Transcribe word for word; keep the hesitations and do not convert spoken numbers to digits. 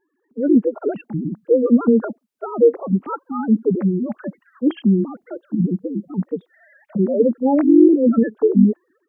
Irgendwie alle spannend, wenn man das dadurch auch ein paar Zahlen zu dem noch recht frischen Marktplatz von fünfundzwanzig vermeldet wurden, und dann ist eben